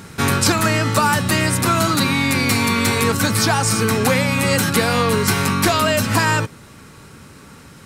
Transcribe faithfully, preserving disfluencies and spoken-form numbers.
To live by this belief, that's just the way it goes.